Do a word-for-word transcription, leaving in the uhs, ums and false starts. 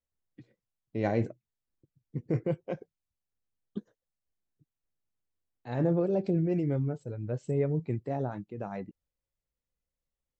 هي عايزة. انا بقول لك المينيمم مثلا، بس هي ممكن تعلى عن كده عادي.